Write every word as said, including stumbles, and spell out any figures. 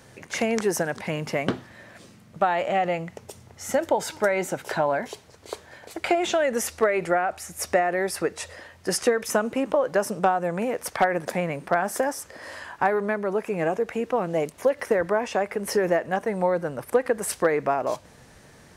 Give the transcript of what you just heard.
changes in a painting by adding simple sprays of color. Occasionally the spray drops, it spatters, which disturbs some people. It doesn't bother me. It's part of the painting process. I remember looking at other people and they'd flick their brush. I consider that nothing more than the flick of the spray bottle.